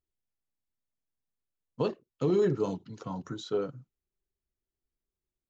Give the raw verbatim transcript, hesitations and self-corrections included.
Ouais. Ah oui, oui, bah, en enfin, en plus, heu